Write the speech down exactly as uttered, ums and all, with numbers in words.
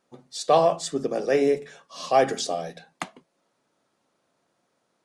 Starts with the maleic hydrazide.